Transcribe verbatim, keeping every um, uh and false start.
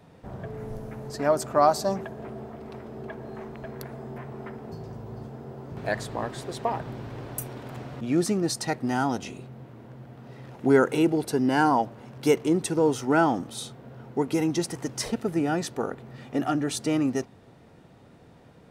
See how it's crossing? X marks the spot. Using this technology, we're able to now get into those realms. We're getting just at the tip of the iceberg and understanding that